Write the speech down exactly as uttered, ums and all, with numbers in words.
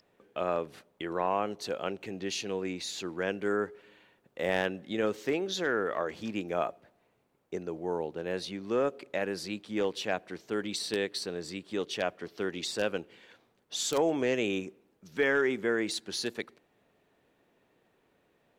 of Iran to unconditionally surrender. And, you know, things are, are heating up in the world. And as you look at Ezekiel chapter thirty-six and Ezekiel chapter thirty-seven, so many very, very specific